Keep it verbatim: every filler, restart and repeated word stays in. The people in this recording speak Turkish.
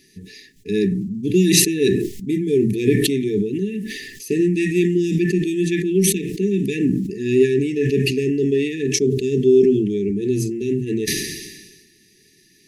E, bu da işte bilmiyorum, garip geliyor bana. Senin dediğin muhabbete dönecek olursak da ben e, yani yine de planlamayı çok daha doğru buluyorum. En azından hani